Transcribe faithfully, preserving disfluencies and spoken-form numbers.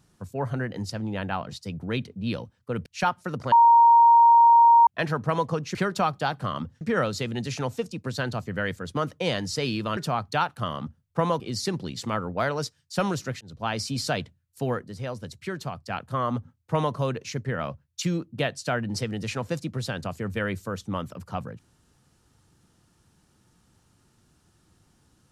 for four hundred seventy-nine dollars. It's a great deal. Go to shop for the plan. Enter promo code pure talk dot com. Puro, save an additional fifty percent off your very first month and save on pure talk dot com. Promo is simply smarter wireless. Some restrictions apply. See site for details. That's pure talk dot com. Promo code Shapiro to get started and save an additional fifty percent off your very first month of coverage.